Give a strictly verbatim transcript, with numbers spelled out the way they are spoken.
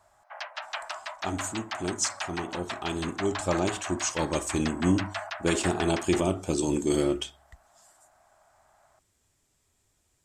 Am Flugplatz kann man auch einen Ultraleichthubschrauber finden, welcher einer Privatperson gehört.